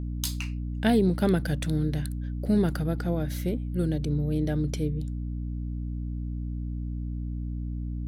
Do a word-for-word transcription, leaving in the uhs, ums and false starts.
Ayi Mukama Katonda, kuuma Kabaka waffe Ronald Muwenda Mutebi.